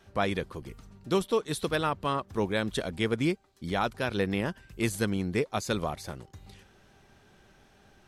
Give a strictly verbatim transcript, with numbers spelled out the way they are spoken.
ਪਾਈ ਰੱਖੋਗੇ। ਦੋਸਤੋ, ਇਸ ਤੋਂ ਪਹਿਲਾਂ ਆਪਾਂ ਪ੍ਰੋਗਰਾਮ 'ਚ ਅੱਗੇ ਵਧੀਏ, ਯਾਦ ਕਰ ਲੈਂਦੇ ਹਾਂ ਇਸ ਜ਼ਮੀਨ ਦੇ ਅਸਲ ਵਾਰਸਾਂ ਨੂੰ।